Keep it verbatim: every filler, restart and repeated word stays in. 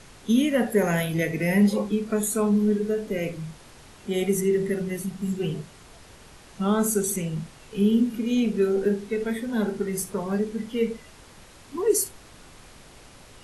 ir até lá em Ilha Grande e passar o número da tag. E aí eles viram que era o mesmo pinguim. Nossa, assim, incrível. Eu fiquei apaixonada pela história, porque não